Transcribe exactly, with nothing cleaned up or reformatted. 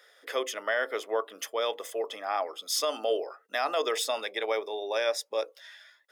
Coach in America is working twelve to fourteen hours and some more. Now, I know there's some that get away with a little less, but